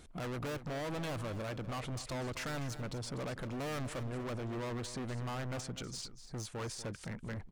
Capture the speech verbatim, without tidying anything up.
I regret more than ever that I did not install a transmitter so that I could learn from you whether you are receiving my messages, his voice said faintly.